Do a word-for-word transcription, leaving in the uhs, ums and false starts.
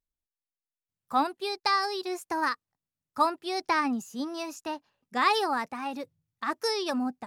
コンピューターウイルスとは、コンピューターに侵入して害を与える悪意を持った